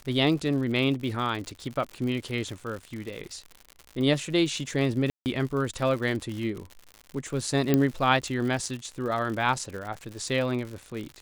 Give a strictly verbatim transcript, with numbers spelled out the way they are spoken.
The Yankton remained behind to keep up communication for a few days, and yesterday she transmitted the Emperor's telegram to you, which was sent in reply to your message through our ambassador after the sailing of the fleet.